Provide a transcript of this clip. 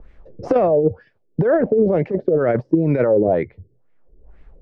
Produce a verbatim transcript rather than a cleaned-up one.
So there are things on Kickstarter I've seen that are like